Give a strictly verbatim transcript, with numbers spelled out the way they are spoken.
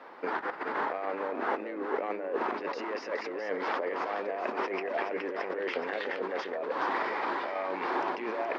on the new on the, the G S X of RAM, if I can find that and figure out how to do the conversion. I haven't heard much about it. Um, do that,